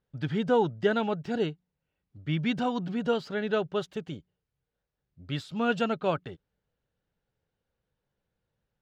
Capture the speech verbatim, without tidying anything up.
ଉଦ୍ଭିଦ ଉଦ୍ୟାନ ମଧ୍ୟରେ ବିବିଧ ଉଦ୍ଭିଦ ଶ୍ରେଣୀର ଉପସ୍ଥିତି ବିସ୍ମୟଜନକ ଅଟେ।